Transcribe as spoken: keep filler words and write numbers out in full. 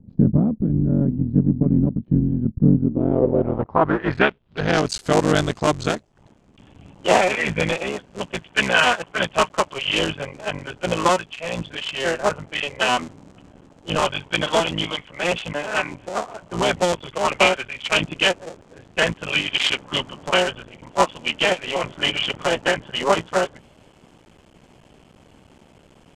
step up and uh, gives everybody an opportunity to prove that they are a leader of the club. Is that how it's felt around the club, Zach? Yeah, it is. And it, look, it's been uh, it's been a tough couple of years, and, and there's been a lot of change this year. It hasn't been, um, you know, there's been a lot of new information, and uh, the way Paul's is going about it, he's trying to get as dense a leadership group of players as he can possibly get. He wants leadership high density right throughout the